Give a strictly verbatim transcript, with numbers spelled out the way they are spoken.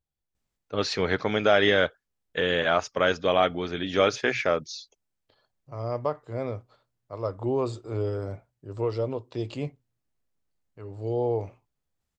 Então, assim, eu recomendaria é, as praias do Alagoas ali de olhos fechados. Ah, bacana. Alagoas, é, eu vou já anotei aqui. Eu vou.